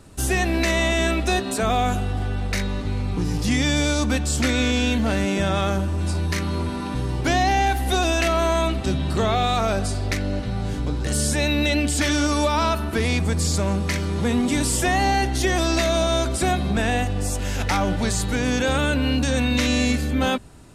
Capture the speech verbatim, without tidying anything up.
Sitting in the dark with you between my arms, barefoot on the grass, we're listening to our favorite song. When you said you looked a mess, I whispered underneath my